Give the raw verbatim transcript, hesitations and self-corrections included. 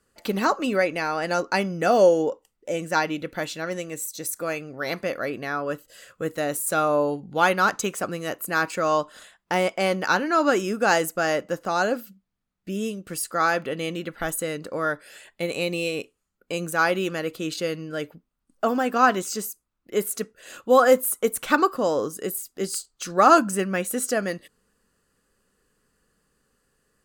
can help me right now. And I, I know anxiety, depression, everything is just going rampant right now with, with this. So why not take something that's natural? I, and I don't know about you guys, but the thought of being prescribed an antidepressant or an anti-anxiety medication, like, oh my God, it's just, it's, de- well, it's, it's chemicals, it's, it's drugs in my system. And